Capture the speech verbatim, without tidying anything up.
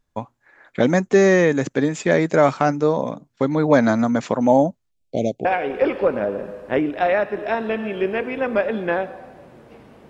Realmente la experiencia ahí trabajando fue muy buena, ¿no? Me formó para... po- داعي لكم هذا. هي الآيات الآن لمين؟ للنبي. لما قلنا